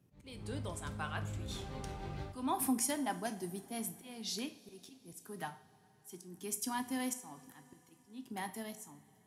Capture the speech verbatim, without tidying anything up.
les deux dans un parapluie. Comment fonctionne la boîte de vitesse D S G qui équipe les Skoda? C'est une question intéressante, un peu technique mais intéressante.